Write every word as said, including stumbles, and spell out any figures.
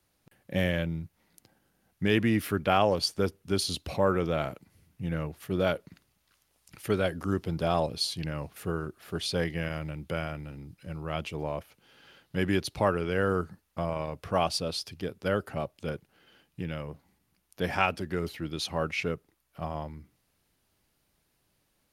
And maybe for Dallas, that this is part of that, you know, for that, for that group in Dallas, you know, for, for Seguin and Ben and, and Radulov, maybe it's part of their uh, process to get their cup that, you know, they had to go through this hardship. Um,